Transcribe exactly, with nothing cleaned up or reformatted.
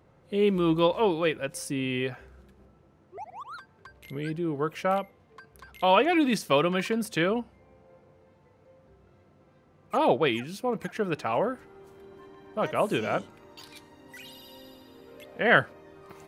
Hey, Moogle. Oh, wait, let's see. Can we do a workshop? Oh, I gotta do these photo missions too? Oh, wait, you just want a picture of the tower? Fuck, I'll do that. There.